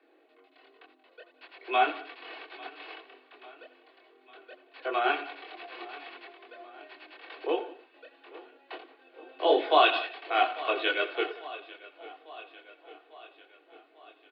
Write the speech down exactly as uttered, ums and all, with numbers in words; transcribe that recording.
Come on. Come on. Whoa. Oh, fudge. Ah, fudge, I got through.